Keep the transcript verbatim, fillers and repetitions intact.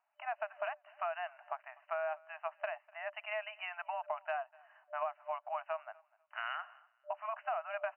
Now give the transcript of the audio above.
För att du får rätt för den faktiskt. För att du sa stress. Jag tycker det ligger in i ballpark där. Men varför folk går i sömnen. Mm. Och för vuxna då är det bäst